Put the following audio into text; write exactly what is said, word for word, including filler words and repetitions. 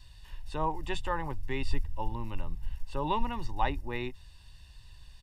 So just starting with basic aluminum. So aluminum's lightweight.